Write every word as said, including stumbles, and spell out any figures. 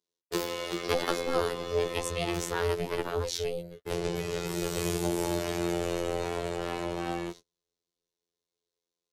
الأخبار من إس بي إس عربي أربعة وعشرين.